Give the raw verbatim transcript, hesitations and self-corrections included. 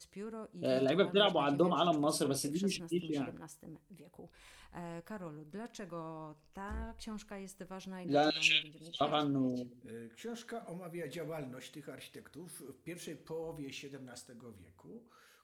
pióro i E, to Jakby mam Pyra, bo nadzieję, عندهم że علم ناصر بس rzeczywiście w دي مش szesnastym كتير يعني. siedemnastym wieku. E, Karolu, dlaczego ta książka jest ważna i لا أنا dlaczego nie شايف będziemy dzisiaj بصراحة rozmawiać? إنه E, Książka omawia działalność tych architektów w pierwszej połowie siedemnastego wieku,